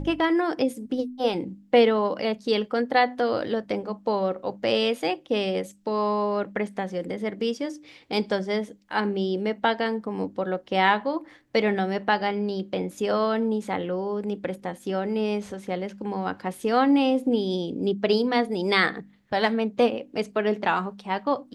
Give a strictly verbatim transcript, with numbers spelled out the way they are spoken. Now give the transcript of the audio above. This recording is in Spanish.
que gano es bien, pero aquí el contrato lo tengo por O P S, que es por prestación de servicios. Entonces a mí me pagan como por lo que hago, pero no me pagan ni pensión, ni salud, ni prestaciones sociales como vacaciones, ni, ni primas, ni nada. Solamente es por el trabajo que hago